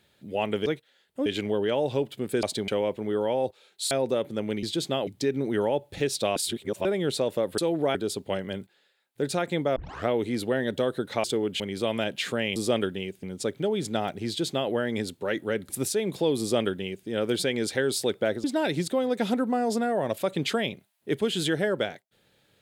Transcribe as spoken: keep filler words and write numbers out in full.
WandaVision, like Vision, where we all hoped Mephisto costume would show up and we were all styled up, and then when he's just not, we didn't, we were all pissed off. Setting yourself up for so right disappointment. They're talking about how he's wearing a darker costume when he's on that train is underneath, and it's like, no, he's not. He's just not wearing his bright red. It's the same clothes as underneath. You know, they're saying his hair's slicked back. He's not. He's going like one hundred miles an hour on a fucking train. It pushes your hair back.